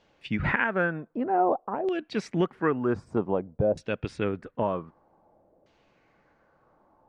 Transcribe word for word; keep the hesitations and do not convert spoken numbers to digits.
If you haven't, you know, I would just look for lists of like best episodes of